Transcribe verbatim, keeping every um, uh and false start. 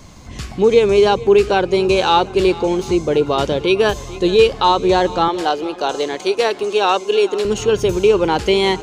मुझे उम्मीद आप पूरी कर देंगे, आपके लिए कौन सी बड़ी बात है, ठीक है। तो ये आप यार काम लाजमी कर देना, ठीक है, क्योंकि आपके लिए इतनी मुश्किल से वीडियो बनाते हैं।